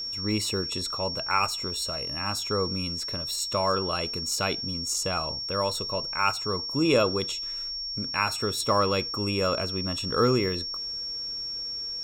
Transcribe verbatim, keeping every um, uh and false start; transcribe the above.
research is called the astrocyte, and astro means kind of star-like and cyte means cell. They're also called astroglia, which astro star-like glia, as we mentioned earlier, is